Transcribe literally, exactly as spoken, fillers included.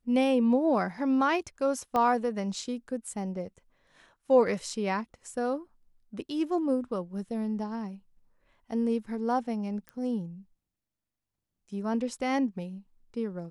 Nay, more, her might goes farther than she could send it. For if she act so, the evil mood will wither and die, and leave her loving and clean. Do you understand me, dear Rose?